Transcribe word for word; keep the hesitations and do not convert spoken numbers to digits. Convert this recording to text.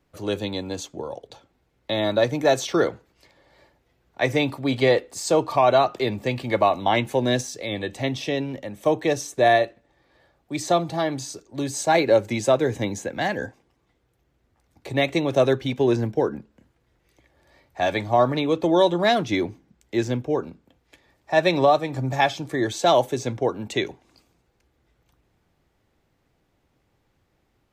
living in this world. And I think that's true. I think we get so caught up in thinking about mindfulness and attention and focus that we sometimes lose sight of these other things that matter. Connecting with other people is important. Having harmony with the world around you is important. Having love and compassion for yourself is important too.